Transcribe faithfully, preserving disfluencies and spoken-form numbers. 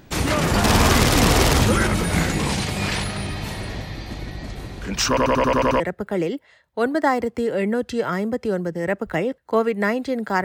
இறப்புகளில் ஒன்பதாயிரத்தி எண்ணூற்றி ஐம்பத்தி ஒன்பது இறப்புகள் கோவிட் நைன்டீன்